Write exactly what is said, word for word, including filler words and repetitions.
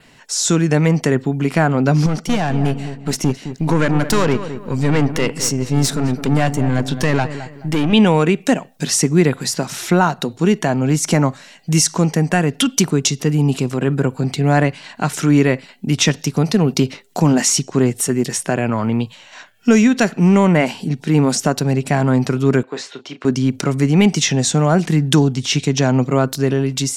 solidamente repubblicano da molti anni. Questi governatori ovviamente si definiscono impegnati nella tutela dei minori, però per seguire questo afflato puritano rischiano di scontentare tutti quei cittadini che vorrebbero continuare a fruire di certi contenuti con la sicurezza di restare anonimi. Lo Utah non è il primo stato americano a introdurre questo tipo di provvedimenti, ce ne sono altri dodici che già hanno provato delle leggi